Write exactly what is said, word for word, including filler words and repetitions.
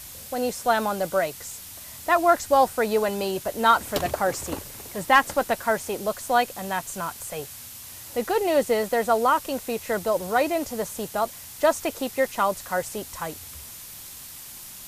when you slam on the brakes. That works well for you and me, but not for the car seat, because that's what the car seat looks like, and that's not safe. The good news is there's a locking feature built right into the seatbelt just to keep your child's car seat tight.